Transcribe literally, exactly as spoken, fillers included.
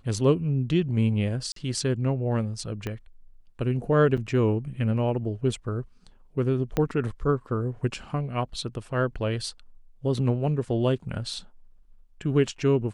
As Lowton did mean yes, he said no more on the subject, but inquired of Job, in an audible whisper, whether the portrait of Perker, which hung opposite the fireplace, wasn't a wonderful likeness, to which Job, of